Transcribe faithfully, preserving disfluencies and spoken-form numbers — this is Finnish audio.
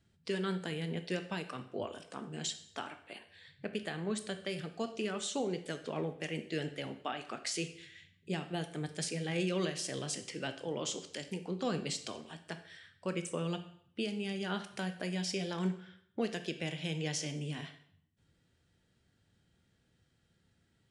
Työnantajien ja työpaikan puolelta on myös tarpeen. Ja pitää muistaa, että eihän kotia ole suunniteltu alun perin työnteon paikaksi. Ja välttämättä siellä ei ole sellaiset hyvät olosuhteet niin kuin toimistolla. Että kodit voi olla pieniä ja ahtaita ja siellä on muitakin perheenjäseniä.